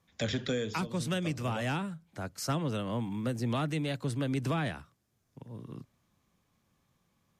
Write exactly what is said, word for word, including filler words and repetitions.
Takže to je... Ako sme my dvaja, tak samozrejme, medzi mladými, ako sme my dvaja.